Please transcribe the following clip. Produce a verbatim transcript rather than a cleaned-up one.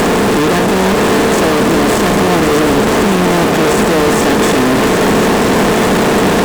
You got that? So, you know, step one is really clean up this whole section.